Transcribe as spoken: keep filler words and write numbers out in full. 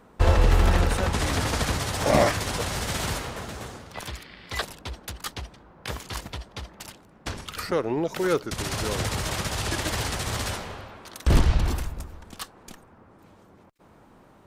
Шар, ну нахуя ты это сделал?